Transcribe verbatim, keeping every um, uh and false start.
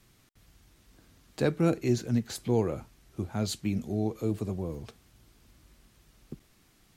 Deborah is an explorer who has been all over the world.